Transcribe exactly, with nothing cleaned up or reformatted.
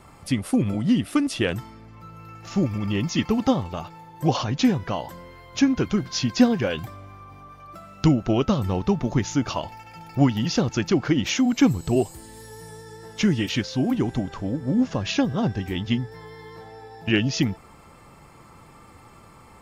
仅父母一分钱。父母年纪都大了，我还这样搞，真的对不起家人。赌博大脑都不会思考，我一下子就可以输这么多。这也是所有赌徒无法上岸的原因。人性